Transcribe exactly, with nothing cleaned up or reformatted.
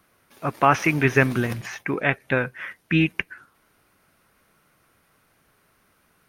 A passing resemblance to actor Pete